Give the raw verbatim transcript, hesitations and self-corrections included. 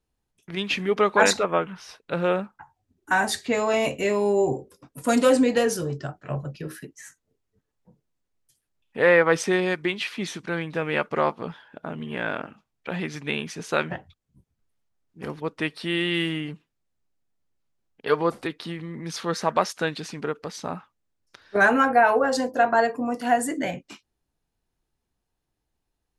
vinte mil para quarenta Acho, vagas. Aham. acho que eu, eu. Foi em dois mil e dezoito a prova que eu fiz. É, vai ser bem difícil pra mim também a prova, a minha pra residência, sabe? Eu vou ter que eu vou ter que me esforçar bastante assim pra passar. Lá no H U a gente trabalha com muito residente.